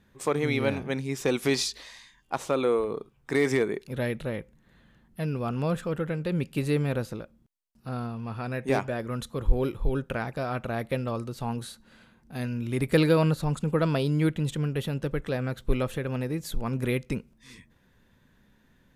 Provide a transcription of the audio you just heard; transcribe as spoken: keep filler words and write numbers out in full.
For him even when he selfish. అసలు crazy అది. Right right. And one more short out అంటే Mickey జే mayor. అసలు Mahanati background score, whole whole track, ఆ track and all the songs and లిరికల్గా ఉన్న సాంగ్స్ని కూడా minute ఇన్స్ట్రుమెంటేషన్తో పెట్టి climax pull off చేయడం అనేది ఇట్స్ వన్ గ్రేట్ థింగ్.